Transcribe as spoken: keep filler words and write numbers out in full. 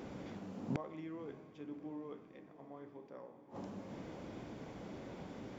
Buckley Road Jelebu Road and Amoy Hotel